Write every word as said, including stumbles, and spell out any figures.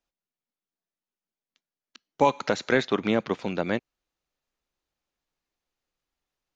Poc després dormia profundament.